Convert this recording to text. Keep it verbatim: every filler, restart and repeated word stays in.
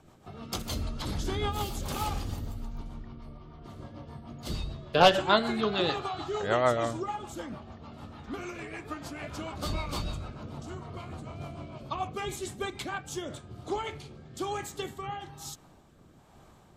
Ja, hij is aan, jongen. Ja, ja. Our base has been captured. Quick, to its defense.